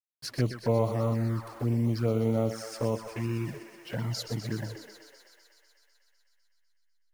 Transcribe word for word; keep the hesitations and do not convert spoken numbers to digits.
که با هم پول میذارین از صافی جنس بگیرین.